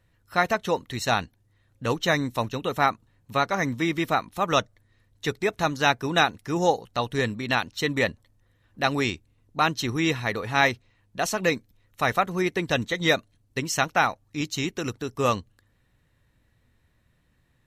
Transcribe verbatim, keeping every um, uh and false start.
khai thác trộm thủy sản, đấu tranh phòng chống tội phạm và các hành vi vi phạm pháp luật, trực tiếp tham gia cứu nạn, cứu hộ tàu thuyền bị nạn trên biển. Đảng ủy, Ban Chỉ huy Hải đội hai đã xác định phải phát huy tinh thần trách nhiệm, tính sáng tạo, ý chí tự lực tự cường.